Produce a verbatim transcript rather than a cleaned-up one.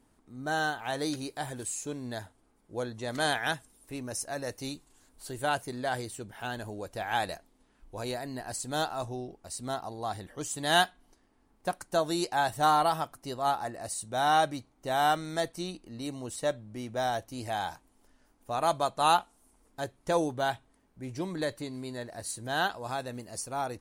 ما عليه أهل السنة والجماعة في مسألة صفات الله سبحانه وتعالى، وهي أن أسماءه أسماء الله الحسنى تقتضي آثارها اقتضاء الأسباب التامة لمسبباتها، فربط التوبة بجملة من الأسماء، وهذا من أسرار